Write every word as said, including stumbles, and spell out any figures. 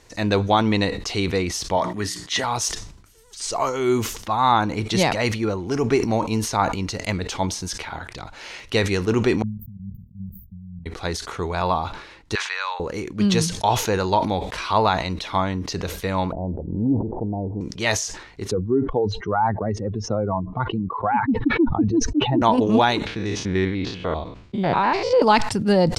And the one minute T V spot was just so fun. It just yeah. gave you a little bit more insight into Emma Thompson's character, gave you a little bit more. Who plays Cruella DeVille. It mm. just offered a lot more color and tone to the film, and the music's amazing. Yes, it's a RuPaul's Drag Race episode on fucking crack. I just cannot wait for this movie to drop. Yeah, I actually liked the